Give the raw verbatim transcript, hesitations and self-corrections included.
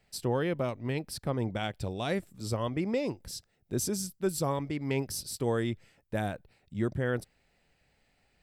story about minks coming back to life, zombie minks. This is the zombie minks story that your parents